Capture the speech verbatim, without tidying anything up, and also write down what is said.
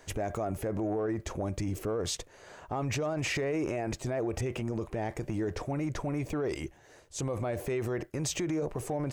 back on February twenty-first. I'm John Shea, and tonight we're taking a look back at the year twenty twenty-three. Some of my favorite in-studio performances